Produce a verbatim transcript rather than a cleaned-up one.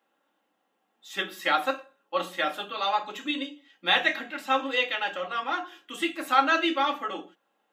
सिर्फ सियासत और सियासत तो इलावा कुछ भी नहीं। मैं तो खट्टर साहब नूं यह कहना चाहुंदा वां, तुसीं किसानां दी बांह फड़ो।